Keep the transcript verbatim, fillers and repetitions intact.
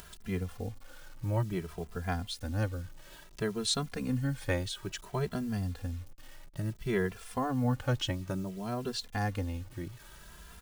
beautiful, more beautiful perhaps than ever, there was something in her face which quite unmanned him, and appeared far more touching than the wildest agony grief.